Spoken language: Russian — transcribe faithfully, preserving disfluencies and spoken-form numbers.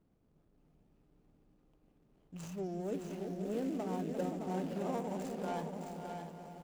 Джой, не надо, пожалуйста.